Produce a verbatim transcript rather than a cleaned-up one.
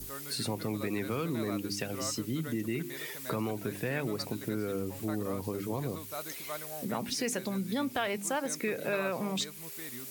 que ce soit en tant que bénévole ou même de service civique, d'aider? Comment on peut faire? Où est-ce qu'on peut euh, vous euh, rejoindre? Ben, en plus, ça tombe bien de parler de ça parce que euh, on,